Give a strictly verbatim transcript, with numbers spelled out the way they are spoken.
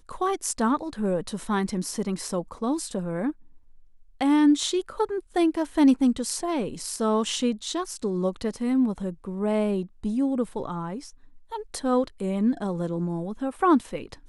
quite startled her to find him sitting so close to her, and she couldn't think of anything to say, so she just looked at him with her great, beautiful eyes and toed in a little more with her front feet.